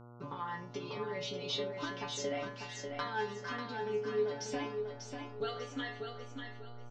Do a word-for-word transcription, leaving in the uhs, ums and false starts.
on the Origination podcast today. Um, kind of, do you have anything you'd like to say? Well, it's my, well, it's my, well, it's